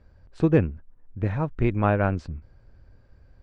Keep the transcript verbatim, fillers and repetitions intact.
So then, they have paid my ransom.